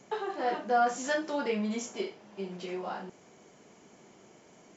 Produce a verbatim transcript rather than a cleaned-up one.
the the season two they released it in J one